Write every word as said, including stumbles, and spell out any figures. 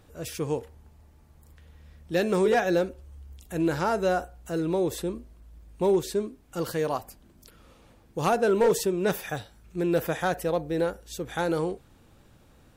الشهور، لأنه يعلم أن هذا الموسم موسم الخيرات، وهذا الموسم نفحة من نفحات ربنا سبحانه